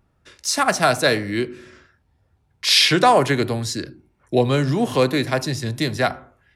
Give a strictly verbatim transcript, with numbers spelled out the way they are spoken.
恰恰在于迟到这个东西，我们如何对它进行定价。